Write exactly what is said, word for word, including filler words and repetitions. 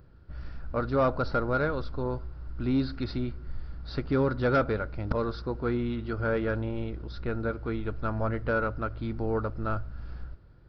और जो आपका सर्वर है उसको प्लीज़ किसी सिक्योर जगह पे रखें और उसको कोई जो है यानी उसके अंदर कोई अपना मॉनिटर, अपना कीबोर्ड, अपना